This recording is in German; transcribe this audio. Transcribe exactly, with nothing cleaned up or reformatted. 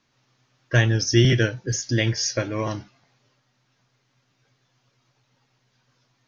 Deine Seele ist längst verloren.